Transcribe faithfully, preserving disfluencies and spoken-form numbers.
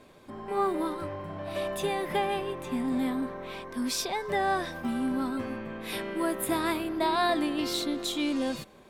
莫忘天黑天亮都显得迷惘，我在哪里失去了